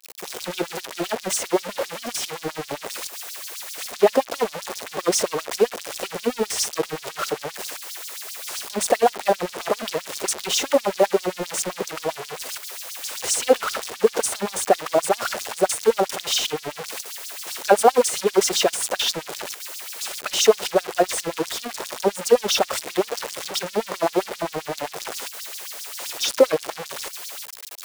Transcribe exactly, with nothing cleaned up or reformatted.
Казалось, его сейчас стошнит. Пощелкивая пальцами руки, он сделал шаг вперед и кивнул головой на меня. Что это?